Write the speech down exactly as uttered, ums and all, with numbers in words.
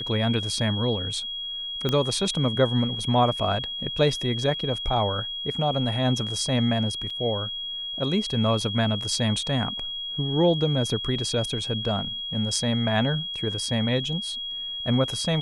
under the same rulers. For though the system of government was modified, it placed the executive power, if not in the hands of the same men as before, at least in those of men of the same stamp, who ruled them as their predecessors had done, in the same manner, through the same agents, and with the same